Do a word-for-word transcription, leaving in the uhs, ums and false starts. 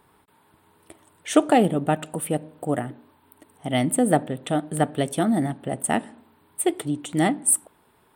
Szukaj robaczków jak kura. Ręce zaplecione na plecach, cykliczne,